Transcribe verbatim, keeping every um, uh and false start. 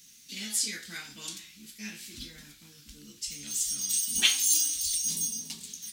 That's your problem. You've got to figure out where the little tail's going.